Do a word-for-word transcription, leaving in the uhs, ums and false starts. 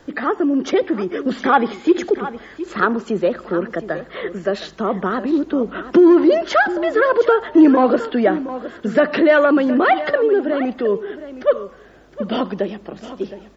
И каза момчето ви, оставих всичкото. Само си взех курката. Защо, бабиното? Половин час без работа не мога стоя. Заклела ме и майка ми на времето. Бог да я прости.